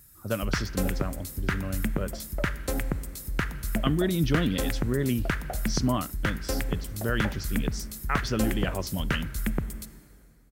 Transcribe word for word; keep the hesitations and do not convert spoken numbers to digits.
I don't have a system that does that one, which is annoying, but I'm really enjoying it. It's really smart. It's it's very interesting. It's absolutely a house smart game.